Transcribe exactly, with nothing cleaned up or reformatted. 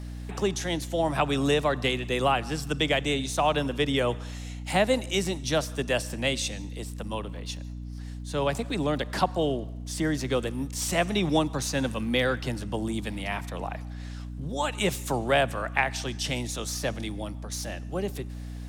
transform how we live our day-to-day lives. This is the big idea. You saw it in the video. Heaven isn't just the destination, it's the motivation. So I think we learned a couple series ago that seventy-one percent of Americans believe in the afterlife. What if forever actually changed those seventy-one percent? What if it